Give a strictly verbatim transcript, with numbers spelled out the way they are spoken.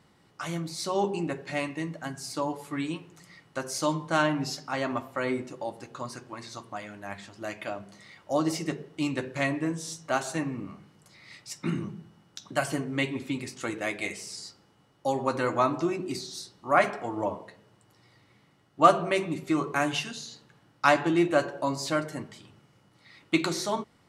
I am so independent and so free that sometimes I am afraid of the consequences of my own actions. Like uh, all this independence doesn't doesn't make me think straight, I guess, or whether what I'm doing is right or wrong. What makes me feel anxious? I believe that uncertainty, because some